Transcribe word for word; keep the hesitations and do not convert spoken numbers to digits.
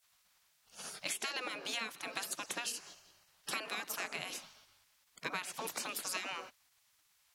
Ich stelle mein Bier auf den Bistrotisch. Kein Wort sage ich. Aber es ruft schon zusammen.